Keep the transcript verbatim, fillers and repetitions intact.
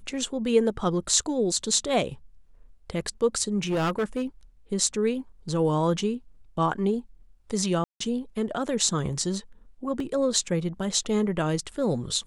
Teachers will be in the public schools to stay. Textbooks in geography, history, zoology, botany, physiology, and other sciences will be illustrated by standardized films.